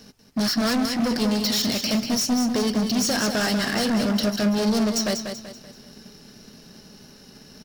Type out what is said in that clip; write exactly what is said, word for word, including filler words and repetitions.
Nach neuen phylogenetischen Erkenntnissen bilden diese aber eine eigene Unterfamilie mit zwei